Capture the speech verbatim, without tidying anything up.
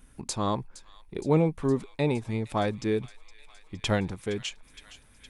Tom, it wouldn't prove anything if I did, returned the Fidge.